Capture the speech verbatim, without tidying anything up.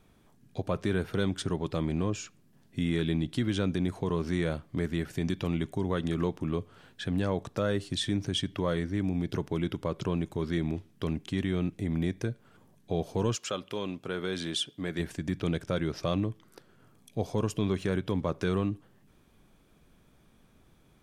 Ο πατήρ Εφραίμ Ξηροποταμινός, η ελληνική βυζαντινή χοροδία με διευθυντή τον Λικούργο Αγγελόπουλο, σε μια οκτάεχη σύνθεση του αηδήμου Μητροπολίτου Πατρών Νικοδήμου, τον Κύριον υμνείται, ο χορός ψαλτών Πρεβέζης με διευθυντή τον Νεκτάριο Θάνο, ο χορός των Δοχιαριτών Πατέρων,